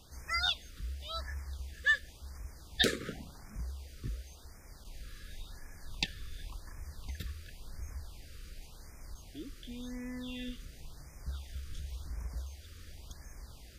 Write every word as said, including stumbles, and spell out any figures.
Vicky.